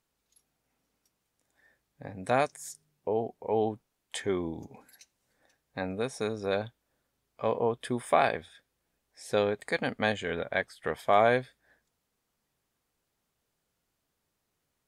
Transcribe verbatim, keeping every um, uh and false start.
And that's zero zero two. And this is a zero zero two five. So it couldn't measure the extra five.